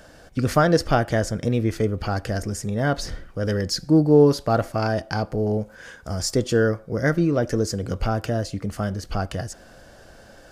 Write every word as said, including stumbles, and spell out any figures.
You can find this podcast on any of your favorite podcast listening apps, whether it's Google, Spotify, Apple, uh, Stitcher, wherever you like to listen to good podcasts, you can find this podcast.